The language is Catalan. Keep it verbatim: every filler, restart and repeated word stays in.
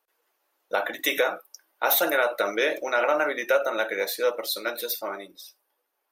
La crítica ha assenyalat també una gran habilitat en la creació de personatges femenins.